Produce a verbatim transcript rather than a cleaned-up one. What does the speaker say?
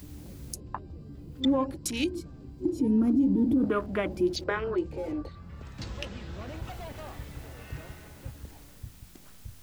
Wuok tich, chieng' ma ji duto dok ga tich bang' weekend.